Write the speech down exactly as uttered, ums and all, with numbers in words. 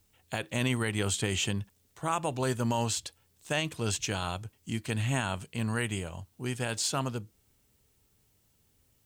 at any radio station, probably the most thankless job you can have in radio. We've had some of the